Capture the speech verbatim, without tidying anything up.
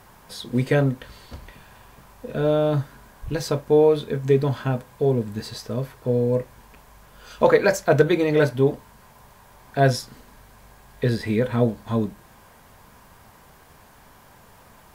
We can uh, let's suppose if they don't have all of this stuff, or okay, let's at the beginning let's do as is here. How how